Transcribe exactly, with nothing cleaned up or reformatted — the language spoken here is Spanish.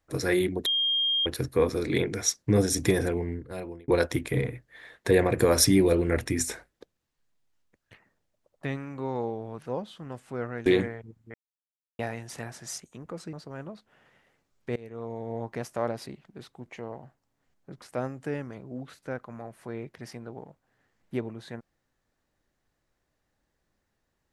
pues ahí muchas, muchas cosas lindas. No sé si tienes algún álbum igual a ti que te haya marcado así o algún artista. Tengo dos, uno fue Sí, Rage, ya deben ser hace cinco, sí, más o menos, pero que hasta ahora sí, lo escucho bastante, me gusta cómo fue creciendo y evolucionando.